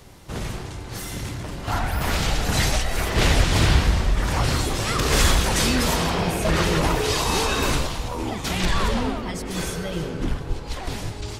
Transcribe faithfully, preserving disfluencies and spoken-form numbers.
has been slain.